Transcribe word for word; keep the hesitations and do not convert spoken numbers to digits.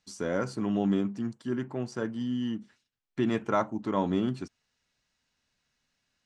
sucesso no momento em que ele consegue penetrar culturalmente,